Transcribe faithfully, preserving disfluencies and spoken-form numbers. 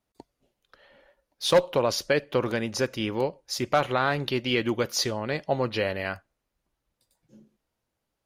Sotto l'aspetto organizzativo si parla anche di educazione omogenea.